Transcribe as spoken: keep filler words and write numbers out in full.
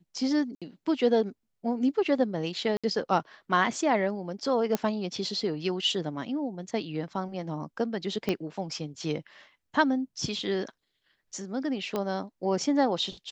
其实你不觉得，我你不觉得马来西亚就是呃马来西亚人，我们作为一个翻译员其实是有优势的嘛？因为我们在语言方面哦，根本就是可以无缝衔接。他们其实怎么跟你说呢？我现在我是